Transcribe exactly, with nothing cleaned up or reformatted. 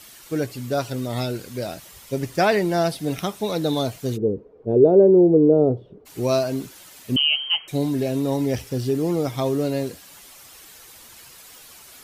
كلها تتداخل مع هالبيئات، فبالتالي الناس من حقهم عندما ما يختزلون، يعني لا نلوم الناس ونحكمهم لأنهم يختزلون ويحاولون